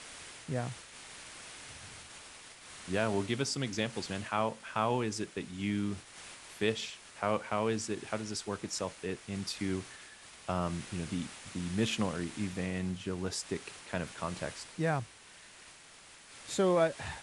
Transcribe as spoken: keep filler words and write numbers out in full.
Yeah. Yeah. Well, give us some examples, man. How, how is it that you fish? How, how is it, how does this work itself fit into, um, you know, the, the missional or evangelistic kind of context? Yeah. So, uh,